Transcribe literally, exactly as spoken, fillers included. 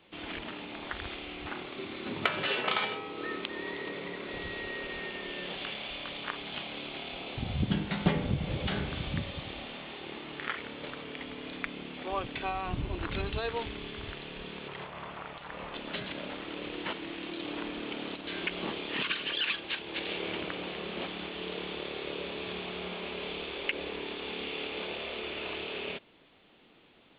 five car on the turntable.